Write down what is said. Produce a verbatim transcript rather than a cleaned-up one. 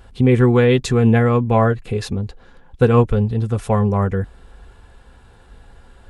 He made her way to a narrow barred casement that opened into the farm larder.